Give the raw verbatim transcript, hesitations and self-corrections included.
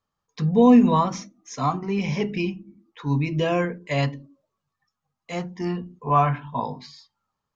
The boy was suddenly happy to be there at, at the warehouse.